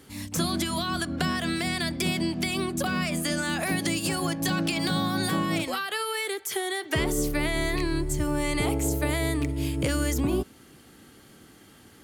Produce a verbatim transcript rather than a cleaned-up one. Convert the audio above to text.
Told you all about him and I didn't think twice till I heard that you were talking online. What a way to turn a best friend to an ex-friend. It was me.